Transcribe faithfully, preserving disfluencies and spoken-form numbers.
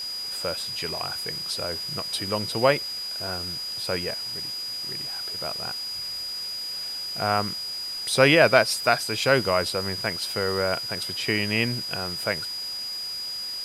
first of July, I think, so not too long to wait. Um, so yeah, really, really happy about that. Um, so yeah, that's that's the show, guys. I mean, thanks for uh, thanks for tuning in. Um, thanks